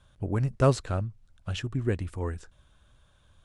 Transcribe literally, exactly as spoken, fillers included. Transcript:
but when it does come, I shall be ready for it.